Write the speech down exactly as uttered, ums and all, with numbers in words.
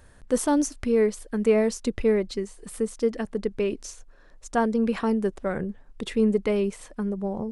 The sons of peers and the heirs to peerages assisted at the debates, standing behind the throne, between the dais and the wall.